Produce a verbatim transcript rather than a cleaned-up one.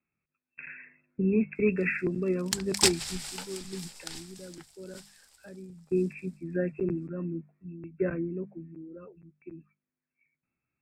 Minisitiri Gashumba yavuze ko iki kigo nigitangira gukora hari byinshi kizakemura mu bijyanye no kuvura umutima